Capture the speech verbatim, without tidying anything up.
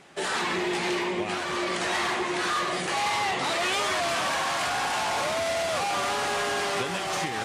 Wow. Then they cheer.